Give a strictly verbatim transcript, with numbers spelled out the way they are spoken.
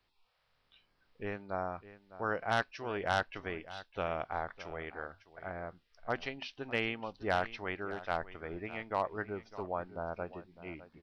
in uh, where it actually activates the actuator. Um, I changed the name of the actuator it's activating and got rid of the one that I didn't need.